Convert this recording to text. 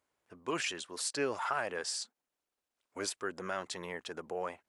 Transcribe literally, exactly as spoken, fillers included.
The bushes will still hide us," whispered the mountaineer to the boy.